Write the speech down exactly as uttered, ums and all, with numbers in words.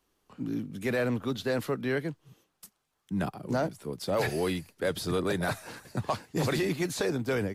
get Adam Goods down for it, do you reckon? No, I wouldn't no? have thought so. Or you, absolutely no. What do you, you can see them doing it.